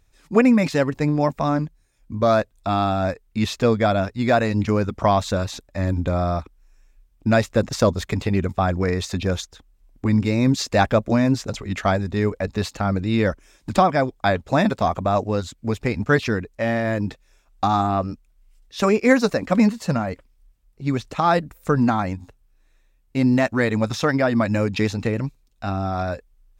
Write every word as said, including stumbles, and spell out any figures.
Winning makes everything more fun, but uh, you still gotta you gotta enjoy the process. And uh, nice that the Celtics continue to find ways to just win games, stack up wins. That's what you try to do at this time of the year. The topic I, I had planned to talk about was was Peyton Pritchard, and um, so here's the thing: coming into tonight, he was tied for ninth in net rating with a certain guy you might know, Jason Tatum. Uh,